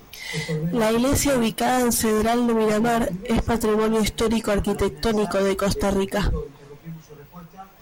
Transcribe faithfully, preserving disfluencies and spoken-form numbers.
La iglesia, ubicada en Cedral de Miramar, es Patrimonio Histórico Arquitectónico de Costa Rica.